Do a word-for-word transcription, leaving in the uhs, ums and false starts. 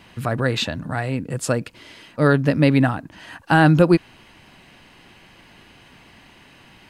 vibration, right? It's like, or that maybe not. Um, but we